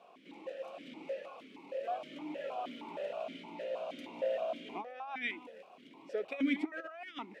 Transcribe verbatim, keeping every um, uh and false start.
All right, so can we turn around?